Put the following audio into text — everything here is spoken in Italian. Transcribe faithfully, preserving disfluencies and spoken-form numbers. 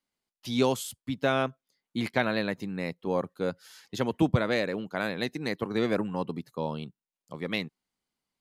ti ospita il canale Lightning Network. Diciamo, tu per avere un canale Lightning Network devi avere un nodo Bitcoin, ovviamente.